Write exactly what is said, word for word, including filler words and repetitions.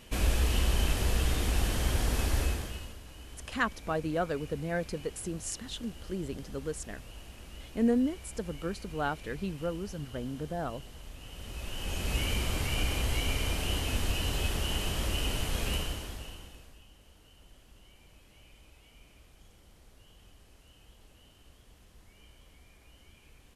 It's capped by the other with a narrative that seems especially pleasing to the listener. In the midst of a burst of laughter, he rose and rang the bell.